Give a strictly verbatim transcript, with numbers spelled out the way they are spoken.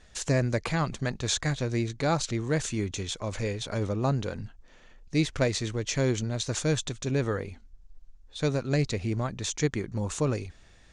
Then the Count meant to scatter these ghastly refuges of his over London. These places were chosen as the first of delivery, so that later he might distribute more fully.